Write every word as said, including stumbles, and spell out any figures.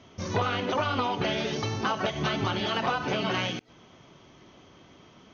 Flying around all day, I'll bet my money on a bobtail night.